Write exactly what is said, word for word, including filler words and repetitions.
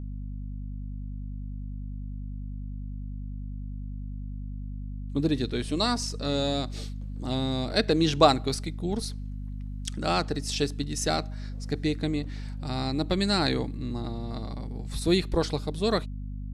Смотрите, то есть у нас э, э, это межбанковский курс, да, тридцать шесть пятьдесят с копейками. Э, напоминаю, э, в своих прошлых обзорах